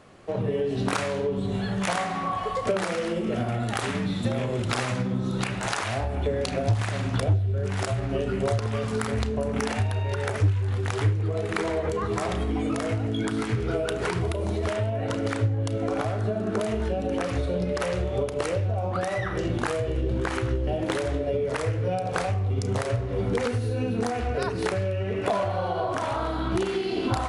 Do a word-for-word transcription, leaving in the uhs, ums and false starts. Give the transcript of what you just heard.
His nose off the way down his nose goes. After that, some Jasper found his weapon for ladder. He was Lord Hockey when you see the people stare. Tarzan plays and Texan plays, but without all his ways. And when they heard the hockey boy, this is what they say. Oh!